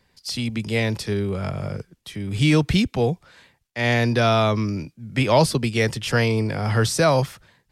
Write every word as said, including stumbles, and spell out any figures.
she began to uh, to heal people, and um, be also began to train uh, herself